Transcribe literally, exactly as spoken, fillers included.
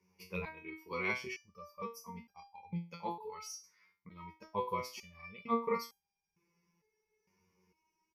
végtelen erőforrás, és kutathatsz, amit, amit te akarsz, meg amit te akarsz csinálni, akkor az